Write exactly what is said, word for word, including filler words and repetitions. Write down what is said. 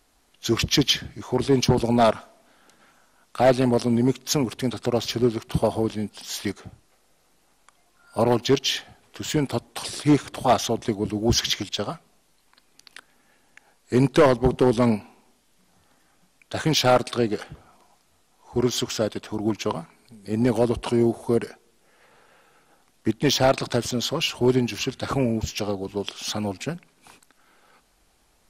зөрчиж их хурлын чуулганаар гайлын болон нэмэгдсэн өртгийн дотроос чөлөөлөх тухай хуулийн төслийг оруулж ирж төсвийн тодтол хийх тухай асуудлыг бол өгүүлсэж эхэлж байгаа. Энэтэй холбогдуулан дахин шаардлагыг хөрөлсөх сайдад хөргүүлж байгаа. Энэний гол утга юу гэхээр бидний шаардлага тавьснаас хойш хуулийн зөвшөөрөл дахин үүсэж байгааг бол сануулж байна.